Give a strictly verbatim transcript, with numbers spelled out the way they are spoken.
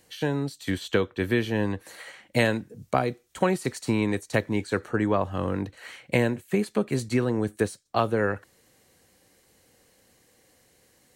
to stoke division. And by twenty sixteen, its techniques are pretty well honed. And Facebook is dealing with this other